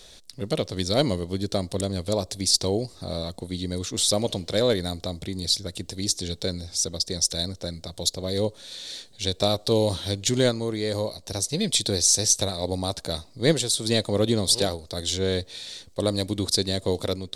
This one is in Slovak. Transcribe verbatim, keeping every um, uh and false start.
Vypadá to byť zaujímavé, bude tam podľa mňa veľa twistov, ako vidíme, už, už v samotnom traileri nám tam priniesli taký twist, že ten Sebastian Stan, ten, tá postava jeho, že táto Julianne Moore jeho, a teraz neviem, či to je sestra alebo matka, viem, že sú v nejakom rodinnom vzťahu, takže podľa mňa budú chcieť nejako okradnúť